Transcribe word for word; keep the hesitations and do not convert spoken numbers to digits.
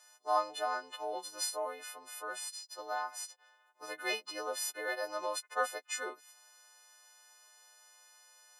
Long John told the story from first to last, with a great deal of spirit and the most perfect truth.